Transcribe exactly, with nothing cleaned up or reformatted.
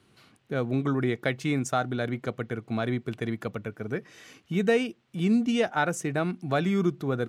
உங்களுடைய கட்சியின் சார்பில் அறிவிக்கப்பட்டிருக்கும் அறிவிப்பில் தெரிவிக்கப்பட்டிருக்கிறது. இதை இந்திய அரசிடம் வலியுறுத்துவதற்கு